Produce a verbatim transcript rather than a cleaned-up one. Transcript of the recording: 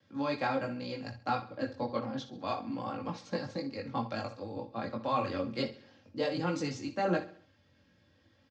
voi käydä niin, että että kokonaiskuva maailmasta jotenkin hapertuu aika paljonkin. Ja ihan siis itselle